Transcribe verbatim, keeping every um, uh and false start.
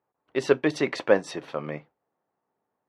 It's a bit expensive for me.